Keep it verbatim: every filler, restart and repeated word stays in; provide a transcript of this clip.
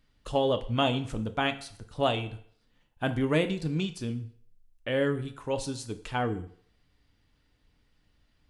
call up Maine from the banks of the Clyde, and be ready to meet him ere he crosses the Carrow.